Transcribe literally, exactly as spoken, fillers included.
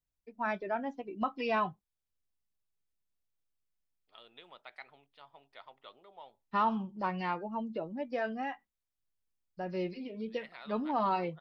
cái khoai chỗ đó nó sẽ bị mất đi không? Ừ, nếu mà ta canh không cho không không chuẩn đúng không? Không, đằng nào cũng không chuẩn hết trơn á. Tại vì ví dụ như cho, Vậy hả, luôn đúng hả? rồi,